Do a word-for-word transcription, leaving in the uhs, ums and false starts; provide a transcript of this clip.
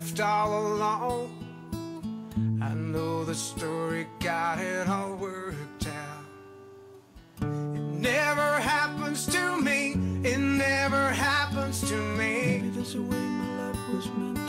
all alone. I know the story got it all worked out. It never happens to me, it never happens to me. Maybe there's a way my life was meant